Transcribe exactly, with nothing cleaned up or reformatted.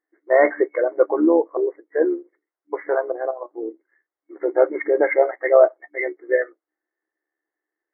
ماكس الكلام ده كله، خلص الفيلم بص نام من هنا على طول. المسلسلات مشكلتها شويه محتاجه وقت، محتاجه التزام.